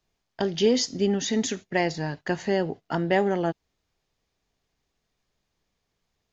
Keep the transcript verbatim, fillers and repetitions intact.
El gest d'innocent sorpresa que feu en veure les